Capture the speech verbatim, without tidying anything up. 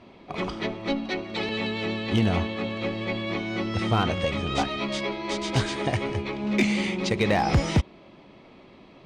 You know, the finer things in life. Check it out.